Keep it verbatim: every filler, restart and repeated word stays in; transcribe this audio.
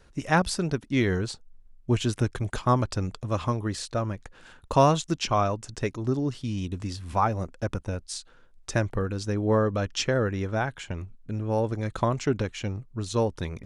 The absence of ears, which is the concomitant of a hungry stomach, caused the child to take little heed of these violent epithets, tempered as they were by charity of action, involving a contradiction resulting